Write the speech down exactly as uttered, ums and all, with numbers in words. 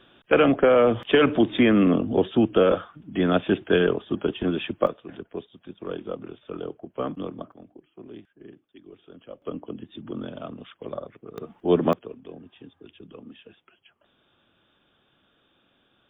Sperăm că cel puțin o sută din aceste o sută cincizeci și patru de posturi titularizabile să le ocupăm în urma concursului și sigur să înceapă în condiții bune anul școlar următor două mii cincisprezece două mii șaisprezece.